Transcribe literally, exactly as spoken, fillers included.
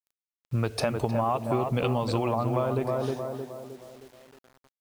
Mit Tempomat wird mir immer so langweilig.